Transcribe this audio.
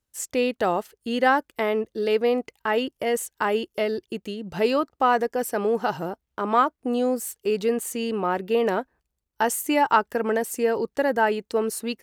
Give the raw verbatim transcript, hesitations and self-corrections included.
State of Iraq and Levant ऐ.एस्.ऐ.एल्. इति भयोत्पादकसमूहः Amaq news agency मार्गेण अस्य आक्रमणस्य उत्तरदायित्वं स्वीकृतवान्।